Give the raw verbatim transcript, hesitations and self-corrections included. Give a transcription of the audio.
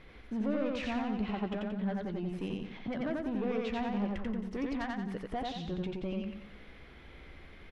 It's very trying to have a drunken husband, you see, and it must be very trying to have twins three times in succession, don't you think?